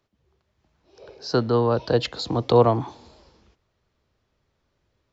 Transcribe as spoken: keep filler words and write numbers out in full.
садовая тачка с мотором